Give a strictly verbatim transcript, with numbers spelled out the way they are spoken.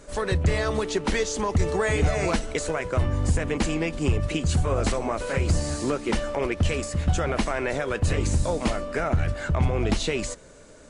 For the damn with your bitch smoking gray. You know what? It's like I'm seventeen again, peach fuzz on my face, looking on the case, trying to find a hella taste. Oh my God, I'm on the chase.